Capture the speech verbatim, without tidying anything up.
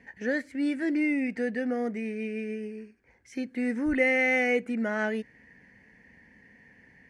Je suis venu te demander si tu voulais t'y marier.